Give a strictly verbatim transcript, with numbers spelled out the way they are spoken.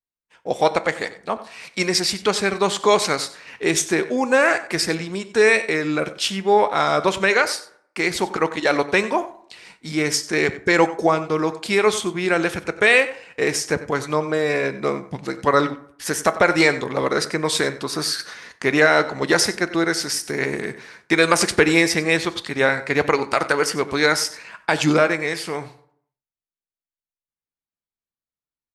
o J P G, ¿no? Y necesito hacer dos cosas. Este, una, que se limite el archivo a dos megas, que eso creo que ya lo tengo. Y este, pero cuando lo quiero subir al F T P, este, pues no me, no, por el, se está perdiendo. La verdad es que no sé. Entonces quería, como ya sé que tú eres, este, tienes más experiencia en eso, pues quería, quería preguntarte a ver si me podías ayudar en eso.